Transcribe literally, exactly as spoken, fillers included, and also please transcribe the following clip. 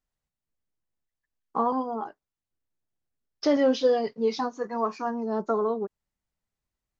哦，这就是你上次跟我说那个走了五。